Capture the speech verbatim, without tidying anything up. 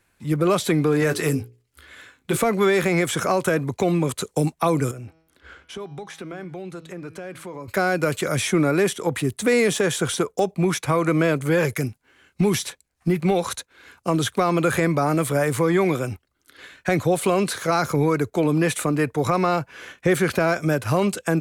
je belastingbiljet in. De vakbeweging heeft zich altijd bekommerd om ouderen. Zo bokste mijn bond het in de tijd voor elkaar dat je als journalist op je tweeënzestigste op moest houden met werken. Moest, niet mocht, anders kwamen er geen banen vrij voor jongeren. Henk Hofland, graag gehoorde columnist van dit programma, heeft zich daar met hand en